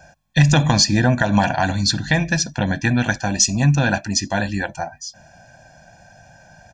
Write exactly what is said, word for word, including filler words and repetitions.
Estos consiguieron calmar a los insurgentes prometiendo el restablecimiento de las principales libertades.